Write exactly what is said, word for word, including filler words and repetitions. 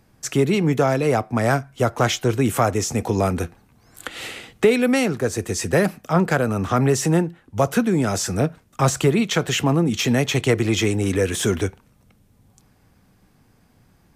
askeri müdahale yapmaya yaklaştırdı ifadesini kullandı. Daily Mail gazetesi de Ankara'nın hamlesinin Batı dünyasını askeri çatışmanın içine çekebileceğini ileri sürdü.